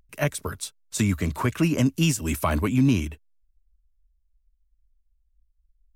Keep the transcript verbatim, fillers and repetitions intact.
experts so you can quickly and easily find what you need.